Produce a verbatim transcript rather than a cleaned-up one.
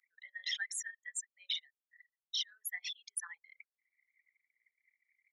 in a Schleicher designation shows that he designed it.